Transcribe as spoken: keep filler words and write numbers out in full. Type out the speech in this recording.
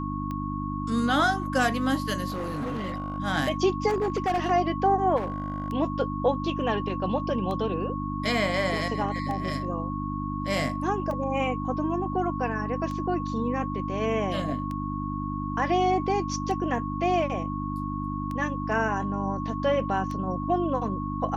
なんかありましたね、そういうのね。はで、い。ちっちゃいうちから入ると、もっと大きくなるというか、元に戻るええやつがあったんですよ。ええなんかね、子供の頃からあれがすごい気になってえて、えあれでちっちゃくなって、なんか、あの、例えば、その本の、